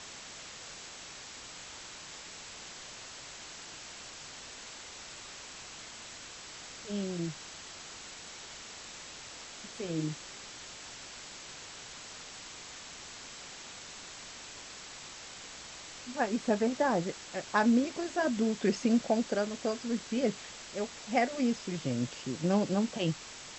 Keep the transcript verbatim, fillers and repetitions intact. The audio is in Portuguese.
Sim, sei. Ah, isso é verdade. É, amigos adultos se encontrando todos os dias, eu quero isso, gente. Não, não tem.